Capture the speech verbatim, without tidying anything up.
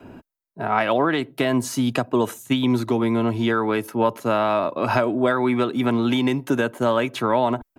I already can see a couple of themes going on here with what, uh, how, where we will even lean into that uh, later on.